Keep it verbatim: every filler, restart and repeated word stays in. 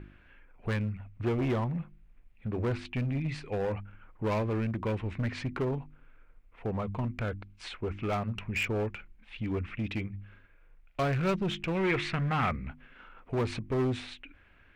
When very young, in the West Indies, or rather in the Gulf of Mexico, for my contacts with land were short, few and fleeting, I heard the story of some man who was supposed